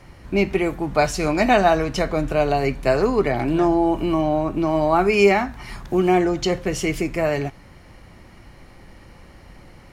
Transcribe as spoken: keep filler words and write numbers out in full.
Mi preocupación era la lucha contra la dictadura, no, no, no había una lucha específica de la